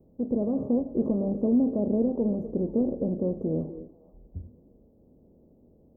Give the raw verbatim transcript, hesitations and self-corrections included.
su trabajo y comenzó una carrera como escritor en Tokio.